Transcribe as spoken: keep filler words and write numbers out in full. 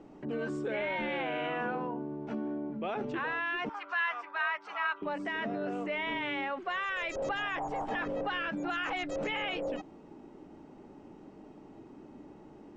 do céu. Bate, bate, bate, bate, bate na porta do céu. Vai, bate, safado, arrepende.